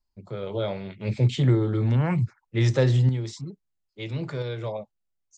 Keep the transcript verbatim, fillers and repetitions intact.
Donc, euh, ouais, on, on conquit le, le monde, les États-Unis aussi. Et donc, euh, genre,